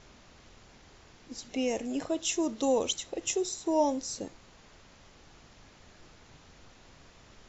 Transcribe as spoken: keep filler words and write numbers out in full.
сбер не хочу дождь хочу солнце